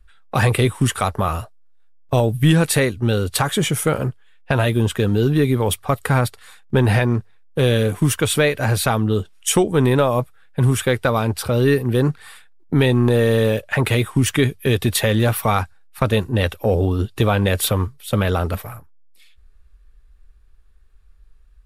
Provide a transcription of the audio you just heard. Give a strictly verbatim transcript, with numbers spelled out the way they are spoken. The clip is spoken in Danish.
og han kan ikke huske ret meget. Og vi har talt med taxichaufføren. Han har ikke ønsket at medvirke i vores podcast, men han øh, husker svagt at have samlet to veninder op. Han husker ikke, der var en tredje, en ven, men øh, han kan ikke huske øh, detaljer fra, fra den nat overhovedet. Det var en nat, som, som alle andre for ham.